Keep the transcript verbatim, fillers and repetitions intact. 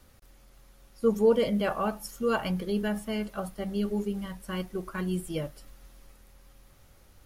So wurde in der Ortsflur ein Gräberfeld aus der Merowingerzeit lokalisiert.